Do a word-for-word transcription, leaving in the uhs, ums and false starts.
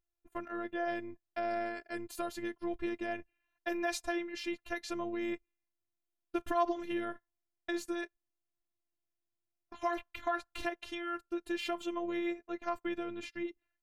in front of her again, uh, and starts to get gropey again. And this time she kicks him away. The problem here is that her, her kick here that, that shoves him away, like halfway down the street,